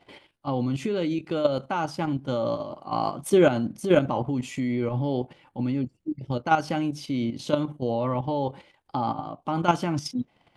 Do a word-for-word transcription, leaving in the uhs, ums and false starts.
啊，我们去了一个大象的啊自然自然保护区，然后我们又去和大象一起生活，然后啊帮大象洗。